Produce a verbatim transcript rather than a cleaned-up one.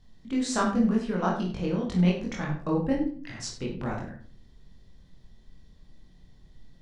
"Do something with your lucky tail to make the trap open?" asked Big Brother.